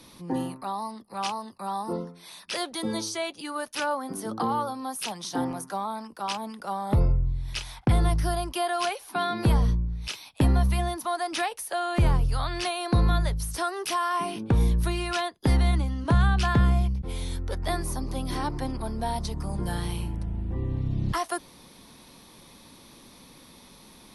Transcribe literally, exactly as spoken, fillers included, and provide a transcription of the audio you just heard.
Me wrong, wrong, wrong. Lived in the shade you were throwing till all of my sunshine was gone, gone, gone. And I couldn't get away from ya. In my feelings more than Drake, so yeah. Your name on my lips, tongue-tied. Free rent living in my mind. But then something happened one magical night. I forgot